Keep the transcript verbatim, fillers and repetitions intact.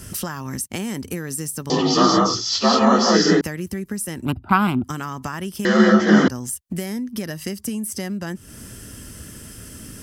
flowers, and irresistible thirty-three percent with Prime on all body care candles. Then get a fifteen stem bunch.